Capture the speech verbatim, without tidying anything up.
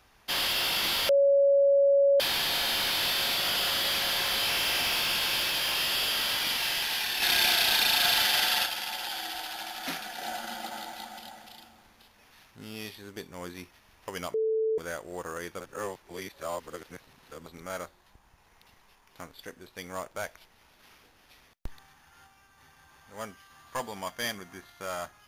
Yeah, she's a bit noisy. Probably not without water either. They're all police style, but I guess that doesn't matter. Time to strip this thing right back. The one problem I found with this uh,